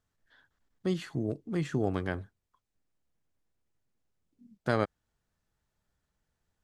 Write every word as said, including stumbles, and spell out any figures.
ไม่ชัวร์ไม่ชัวร์เหมือนกัน